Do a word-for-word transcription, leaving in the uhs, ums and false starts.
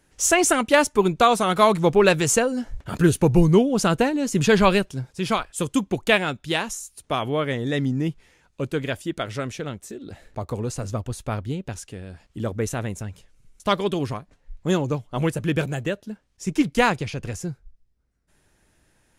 cinq cents piastres pour une tasse encore qui va pour la vaisselle. En plus, c'est pas Bono, on s'entend, là. C'est Michel Charette, là. C'est cher. Surtout que pour quarante piastres, tu peux avoir un laminé autographié par Jean-Michel Anctil. Pas encore là, ça se vend pas super bien parce qu'il l'a rebaissé à vingt-cinq. C'est encore trop cher. Voyons donc, à moins de s'appeler Bernadette, là. C'est qui le cave qui achèterait ça?